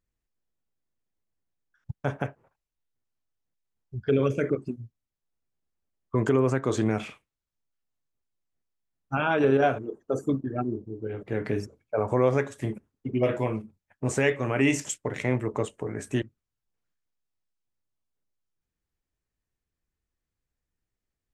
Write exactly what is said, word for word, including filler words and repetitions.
¿Con qué lo vas a cocinar? ¿Con qué lo vas a cocinar? Ah, ya, ya, lo que estás cultivando. Ok, ok, ok. A lo mejor lo vas a culti- cultivar con, no sé, con mariscos, por ejemplo, cosas por el estilo.